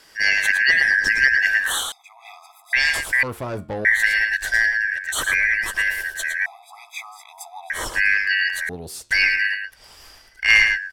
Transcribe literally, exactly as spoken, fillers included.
Four or five bowls. A little st-